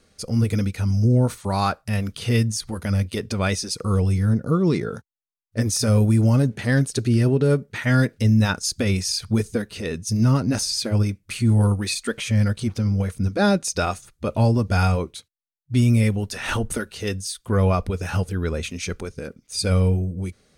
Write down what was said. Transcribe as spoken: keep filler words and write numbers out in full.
It's only going to become more fraught, and kids were going to get devices earlier and earlier. And so we wanted parents to be able to parent in that space with their kids, not necessarily pure restriction or keep them away from the bad stuff, but all about being able to help their kids grow up with a healthy relationship with it. So we